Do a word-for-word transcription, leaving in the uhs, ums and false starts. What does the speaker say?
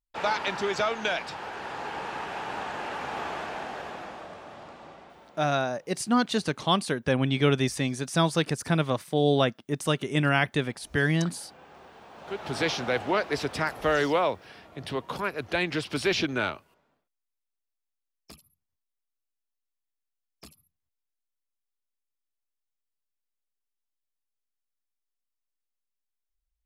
That into his own net. Uh, it's not just a concert then when you go to these things. It sounds like it's kind of a full, like, it's like an interactive experience. Good position. They've worked this attack very well into a quite a dangerous position now.